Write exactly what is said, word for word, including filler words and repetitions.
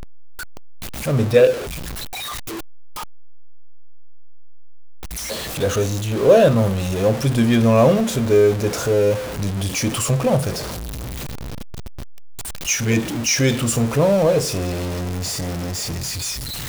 Ah mais t'es... Il a choisi du... Ouais, non, mais en plus de vivre dans la honte, de, d'être... De, de tuer tout son clan, en fait. Tuer, tuer tout son clan, ouais, c'est... C'est... C'est... c'est, c'est...